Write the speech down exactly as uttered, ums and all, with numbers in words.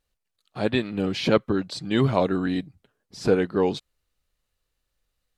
"I didn't know shepherds knew how to read," said a girl's